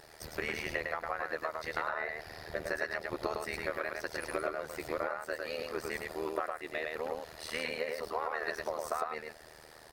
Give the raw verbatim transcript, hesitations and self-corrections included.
sprijine campania de vaccinare. Înțelegem cu toții că vrem să circulăm în siguranță, inclusiv cu taximetru, și ei sunt oameni responsabili